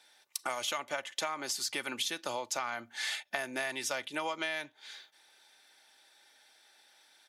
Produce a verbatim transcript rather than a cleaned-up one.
uh, Sean Patrick Thomas was giving him shit the whole time. And then he's like, you know what, man?